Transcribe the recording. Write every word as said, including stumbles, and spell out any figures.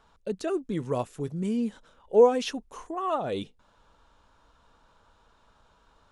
Don't be rough with me, or I shall cry.